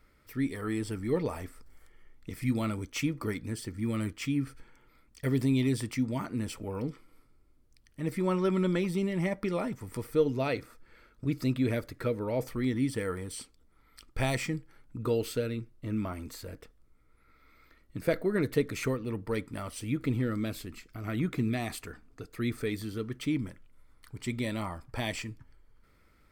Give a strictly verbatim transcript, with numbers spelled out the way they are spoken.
three areas of your life. If you want to achieve greatness, if you want to achieve everything it is that you want in this world, and if you want to live an amazing and happy life, a fulfilled life, we think you have to cover all three of these areas: passion, goal setting, and mindset. In fact, we're going to take a short little break now so you can hear a message on how you can master the three phases of achievement, which again are passion,